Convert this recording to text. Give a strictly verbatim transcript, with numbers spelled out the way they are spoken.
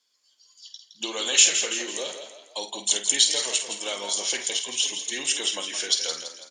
Durant eixe període, el contractista respondrà dels defectes constructius que es manifesten.